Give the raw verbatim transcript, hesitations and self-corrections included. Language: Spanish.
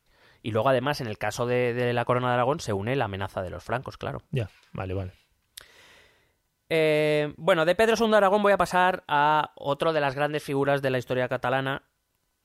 Y luego, además, en el caso de, de la Corona de Aragón, se une la amenaza de los francos, claro. Ya, vale, vale. Eh, bueno, de Pedro segundo de Aragón voy a pasar a otro de las grandes figuras de la historia catalana,